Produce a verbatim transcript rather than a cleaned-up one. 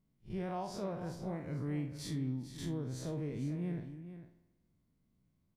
He had also at this point agreed to tour the Soviet Union